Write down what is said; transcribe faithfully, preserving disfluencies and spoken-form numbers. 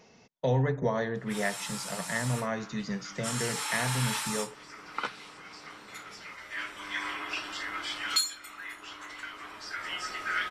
All required reactions are analyzed using standard ab initio